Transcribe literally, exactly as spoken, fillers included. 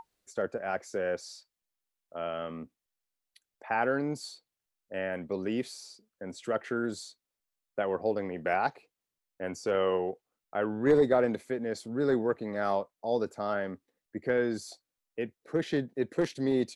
start to access um, patterns and beliefs and structures that were holding me back. And so I really got into fitness, really working out all the time, because it pushed it pushed me